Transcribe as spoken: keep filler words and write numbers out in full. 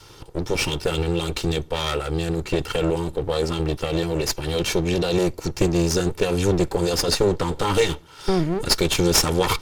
ou pour chanter en une langue qui n'est pas la mienne ou qui est très loin, comme par exemple l'italien ou l'espagnol, je suis obligé d'aller écouter des interviews, des conversations où tu n'entends rien. Mm-hmm. Parce que tu veux savoir